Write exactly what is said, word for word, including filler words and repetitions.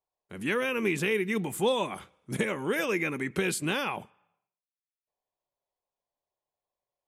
If your enemies hated you before, they're really gonna be pissed now.